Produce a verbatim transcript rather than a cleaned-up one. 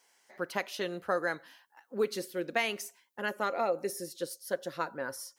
protection program, which is through the banks. And I thought, oh, this is just such a hot mess.